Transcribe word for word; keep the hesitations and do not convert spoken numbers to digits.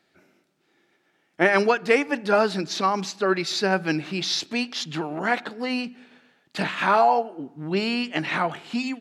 And what David does in Psalms thirty-seven, he speaks directly to how we and how he